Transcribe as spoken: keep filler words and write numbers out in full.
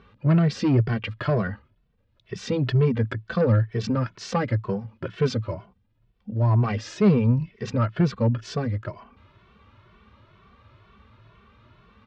When I see a patch of color, it seemed to me that the color is not psychical but physical, while my seeing is not physical but psychical.